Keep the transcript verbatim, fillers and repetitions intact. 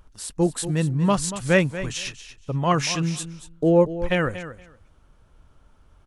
The spokesman must vanquish the Martians or perish.